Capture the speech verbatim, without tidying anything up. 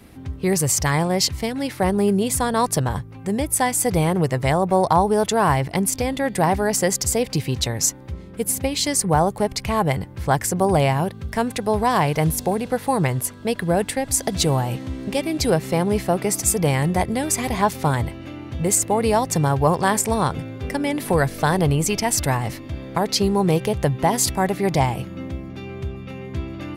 Here's a stylish, family-friendly Nissan Altima, the midsize sedan with available all-wheel drive and standard driver assist safety features. Its spacious, well-equipped cabin, flexible layout, comfortable ride, and sporty performance make road trips a joy. Get into a family-focused sedan that knows how to have fun. This sporty Altima won't last long. Come in for a fun and easy test drive. Our team will make it the best part of your day.